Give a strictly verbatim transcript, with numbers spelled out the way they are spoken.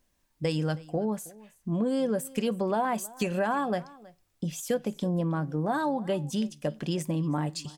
Доила коз, мыла, скребла, стирала и все-таки не могла угодить капризной мачехе.